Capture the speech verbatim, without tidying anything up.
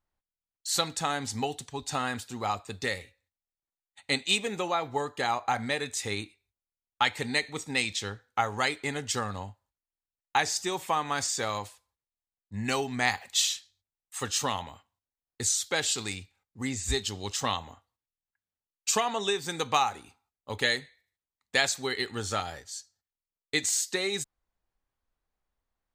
sometimes multiple times throughout the day. And even though I work out, I meditate, I connect with nature, I write in a journal, I still find myself no match for trauma, especially residual trauma. Trauma lives in the body, okay? That's where it resides. It stays